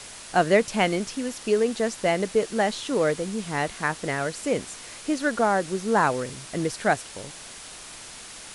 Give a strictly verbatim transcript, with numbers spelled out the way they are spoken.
Of their tenant he was feeling just then a bit less sure than he had half an hour since. His regard was lowering and mistrustful.